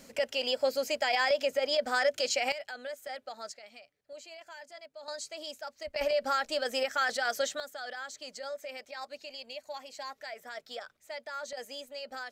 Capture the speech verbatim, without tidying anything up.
शिरकत के लिए खुसूसी तैयारी के जरिए भारत के शहर अमृतसर पहुंच गए हैं। वज़ीर खारजा ने पहुंचते ही सबसे पहले भारतीय वज़ीर खारजा सुषमा स्वराज की जल्द से एहतियाबी के लिए नेक ख्वाहिशात का इजहार किया। सरताज अजीज ने भारत